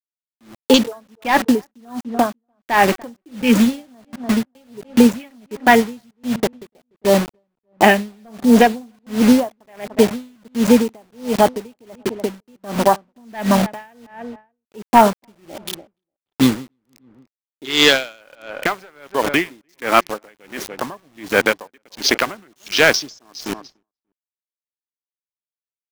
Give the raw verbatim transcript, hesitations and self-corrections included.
et de handicap, le silence s'installe, comme si le désir, le plaisir n'était pas légitime pour ces personnes. Euh, donc nous avons voulu, à travers la série, briser les tabous et rappeler que la sexualité est un droit fondamental et pas un privilège. Et euh, quand vous avez abordé les différents protagonistes, comment vous les avez abordés? Parce que c'est quand même un sujet assez sensible.